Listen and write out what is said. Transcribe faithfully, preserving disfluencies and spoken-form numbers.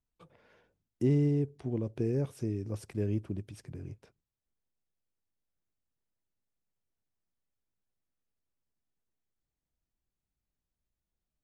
Et pour la P R, c'est la sclérite ou l'épisclérite.